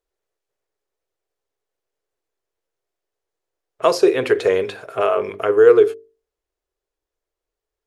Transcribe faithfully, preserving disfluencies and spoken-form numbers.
I'll say entertained. Um, I rarely